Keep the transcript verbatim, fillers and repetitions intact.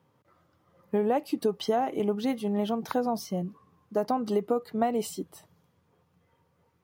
Le lac Utopia est l'objet d'une légende très ancienne, datant de l'époque malécite.